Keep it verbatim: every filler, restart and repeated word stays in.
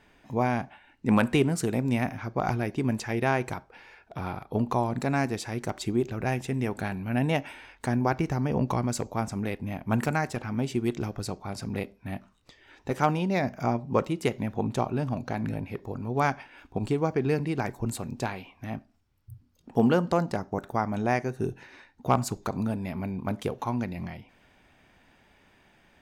ว่าเหมือนธีมหนังสือเล่มนี้ครับว่าอะไรที่มันใช้ได้กับองค์กรก็น่าจะใช้กับชีวิตเราได้เช่นเดียวกันเพราะนั้นเนี่ยการวัดที่ทำให้องค์กรประสบความสำเร็จเนี่ยมันก็น่าจะทำให้ชีวิตเราประสบความสำเร็จนะแต่คราวนี้เนี่ยบทที่เจ็ดเนี่ยผมเจาะเรื่องของการเงินเหตุผลเพราะว่าผมคิดว่าเป็นเรื่องที่หลายคนสนใจนะผมเริ่มต้นจากบทความมันแรกก็คือความสุขกับเงินเนี่ยมันมันเกี่ยวข้องกันยังไง